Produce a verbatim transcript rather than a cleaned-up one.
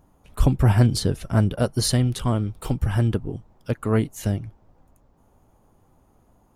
comprehensive and at the same time comprehensible, a great thing.